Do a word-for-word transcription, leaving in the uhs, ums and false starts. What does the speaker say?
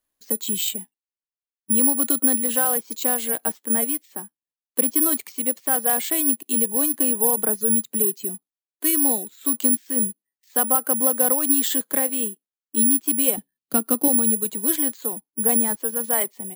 псачище. Ему бы тут надлежало сейчас же остановиться, притянуть к себе пса за ошейник и легонько его образумить плетью. Ты, мол, сукин сын, собака благороднейших кровей, и не тебе, как какому-нибудь выжлецу, гоняться за зайцами.